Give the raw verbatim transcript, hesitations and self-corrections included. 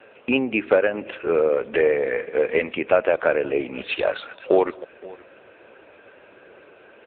indiferent de entitatea care le inițiază. Ori